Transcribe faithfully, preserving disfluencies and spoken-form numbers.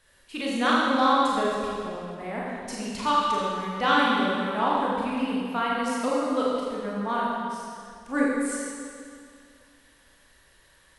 She does not belong to those people over there, to be talked over and dined over, and all her beauty and fineness overlooked through their monocles. Brutes!